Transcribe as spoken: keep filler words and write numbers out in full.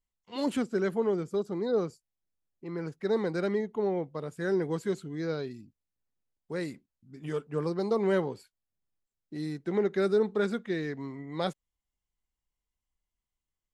muchos teléfonos de Estados Unidos y me los quieren vender a mí como para hacer el negocio de su vida y, güey, yo, yo los vendo nuevos y tú me lo quieres dar a un precio que más